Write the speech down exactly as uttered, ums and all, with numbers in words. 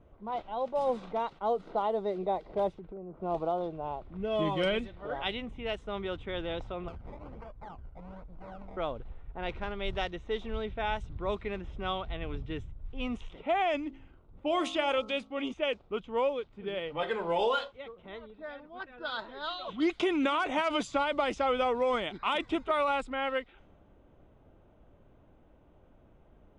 My elbow got outside of it and got crushed between the snow, but other than that. No. You good? Yeah. I didn't see that snowmobile trailer there, so I'm like, road. And I kind of made that decision really fast, broke into the snow, and it was just instant. Ken foreshadowed this when he said, let's roll it today. Am I gonna roll it? Yeah, Ken. You Ken, what the hell? We cannot have a side-by-side without rolling it. I tipped our last Maverick.